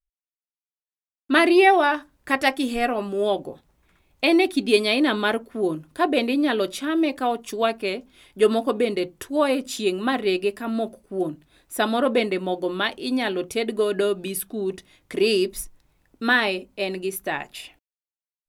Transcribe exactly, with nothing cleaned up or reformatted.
Mariewa kata kihero muogo en e kidieny aina mar kuon, ka bende inyalo chame ka ochwake, jomoko bende tuoye chieng' marege ka mok kuon. Samoro bende mogo ma inyalo ted godo biskut, crips, mae en gi starch.